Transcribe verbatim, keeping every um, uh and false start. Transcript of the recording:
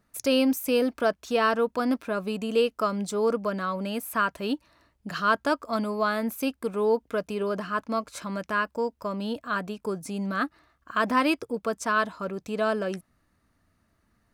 stem sale प्रत्यारोपण प्रविधिले कमजोर बनाउने साथै घातक आनुवंशिक रोग प्रतिरोधात्मक क्षमताको कमी आदिको जिनमा आधारित उपचारहरूतिर लै